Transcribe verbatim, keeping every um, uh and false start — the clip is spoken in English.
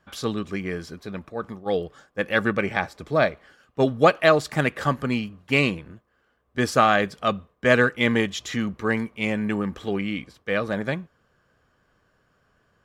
Absolutely is. It's an important role that everybody has to play. But what else can a company gain besides a better image to bring in new employees? Bales, anything?